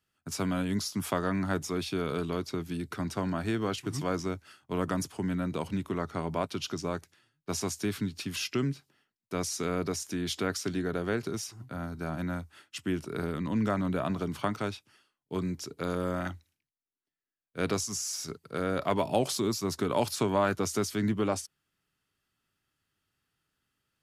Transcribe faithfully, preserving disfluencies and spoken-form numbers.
Jetzt haben wir in der jüngsten Vergangenheit solche äh, Leute wie Quentin Mahé beispielsweise mhm. oder ganz prominent auch Nikola Karabatic gesagt, dass das definitiv stimmt, dass äh, das die stärkste Liga der Welt ist. Mhm. Äh, der eine spielt äh, in Ungarn und der andere in Frankreich. Und äh, äh, dass es äh, aber auch so ist, das gehört auch zur Wahrheit, dass deswegen die Belastung